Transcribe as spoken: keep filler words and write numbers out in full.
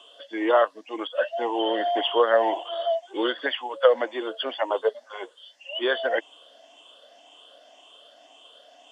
يعرف تونس اكثر ويكتشفوها ويكتشفوا تو مدينه سوسه ما زالت ياسر